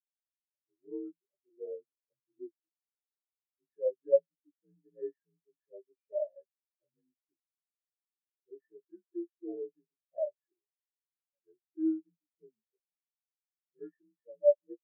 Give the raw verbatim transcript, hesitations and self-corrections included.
and the word of the Lord unto wisdom. He shall judge between the nations, and shall decide among the peoples. They shall dip their swords into plowshares, and their spears into kindling. Nation shall not mix